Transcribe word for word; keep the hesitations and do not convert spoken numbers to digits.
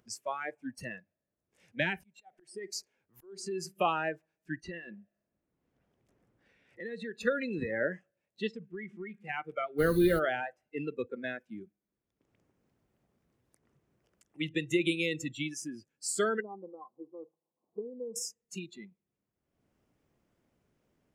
five through ten. Matthew chapter six, verses five through ten. And as you're turning there, just a brief recap about where we are at in the book of Matthew. We've been digging into Jesus' Sermon on the Mount, his most famous teaching.